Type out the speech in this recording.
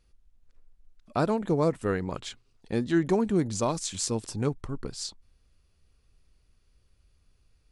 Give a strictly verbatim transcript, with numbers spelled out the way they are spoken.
I don't go out very much, and you're going to exhaust yourself to no purpose.